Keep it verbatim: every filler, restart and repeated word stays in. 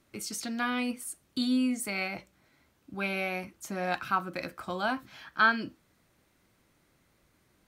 It's just a nice, easy way to have a bit of colour. And